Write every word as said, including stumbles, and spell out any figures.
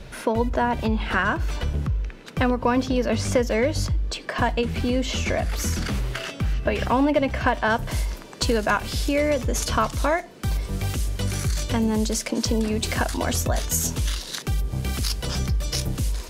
Fold that in half, and we're going to use our scissors to cut a few strips. But you're only going to cut up to about here, this top part, and then just continue to cut more slits.